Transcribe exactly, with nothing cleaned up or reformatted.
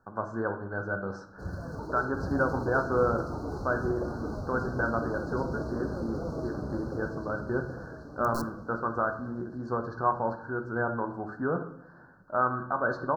was sehr Universelles. Dann gibt es wiederum Werte, bei denen deutlich mehr Variation besteht, wie eben den hier zum Beispiel, ähm, dass man sagt, wie, wie sollte Strafe ausgeführt werden und wofür. Ähm, aber ich glaube,